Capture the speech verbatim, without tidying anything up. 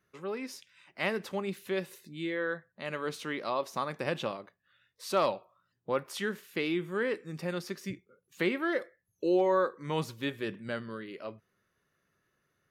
release and the twenty-fifth year anniversary of Sonic the Hedgehog. So, what's your favorite Nintendo sixty favorite or most vivid memory of